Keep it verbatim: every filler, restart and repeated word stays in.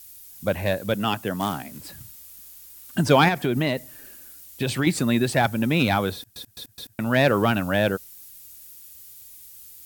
but ha- but not their minds. And so I have to admit, just recently this happened to me. I was running red or running red or